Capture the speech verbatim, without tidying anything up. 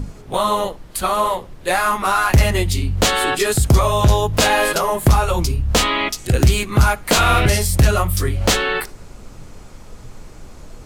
Won't tone down my energy, so just scroll past, don't follow me. Delete my comments, still I'm free.